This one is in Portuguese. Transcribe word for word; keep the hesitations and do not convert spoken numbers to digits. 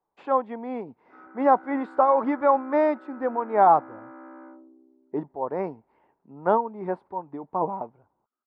chão de mim. Minha filha está horrivelmente endemoniada. Ele, porém, não lhe respondeu palavra.